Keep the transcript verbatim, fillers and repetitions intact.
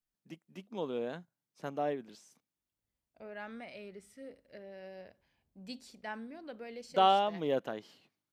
Dik dik mi oluyor ya? Sen daha iyi bilirsin. Öğrenme eğrisi e, dik denmiyor da böyle şey Dağ işte. mı yatay?